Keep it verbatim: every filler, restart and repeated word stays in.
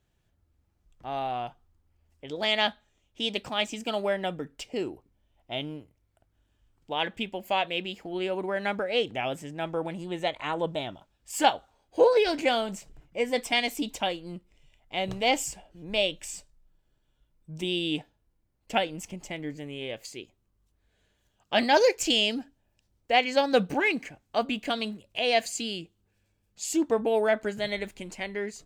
Uh, Atlanta, he declines. He's going to wear number two. And a lot of people thought maybe Julio would wear number eight. That was his number when he was at Alabama. So, Julio Jones is a Tennessee Titan. And this makes the Titans contenders in the A F C. Another team that is on the brink of becoming A F C Super Bowl representative contenders